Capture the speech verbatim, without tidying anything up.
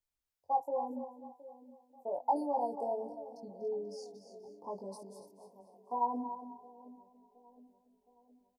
platform for anyone out there to use podcasters dot com.